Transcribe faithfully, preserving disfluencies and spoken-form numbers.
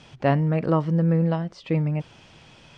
Then make love in the moonlight, streaming it.